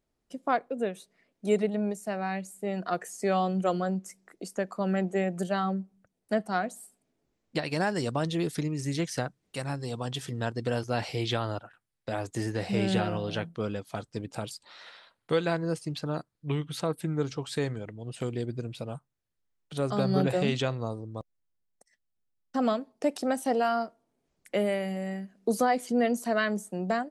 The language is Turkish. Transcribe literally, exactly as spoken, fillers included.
Ki farklıdır. Gerilim mi seversin? Aksiyon, romantik, işte komedi, dram. Ne tarz? Ya genelde yabancı bir film izleyeceksem genelde yabancı filmlerde biraz daha heyecan arar. Biraz dizide heyecan Hmm. olacak böyle farklı bir tarz. Böyle hani nasıl diyeyim sana, duygusal filmleri çok sevmiyorum. Onu söyleyebilirim sana. Biraz ben böyle Anladım. heyecan lazım bana. Tamam. Peki mesela eee, uzay filmlerini sever misin? Ben